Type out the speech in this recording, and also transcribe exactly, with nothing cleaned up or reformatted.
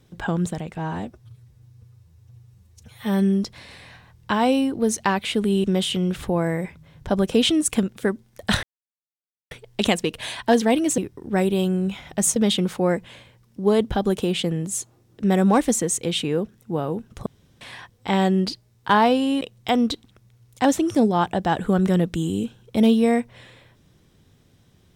poems that I got. And I was actually missioned for publications com- for I can't speak. I was writing a writing a submission for Wood Publications Metamorphosis issue. Whoa. And I and I was thinking a lot about who I'm going to be in a year.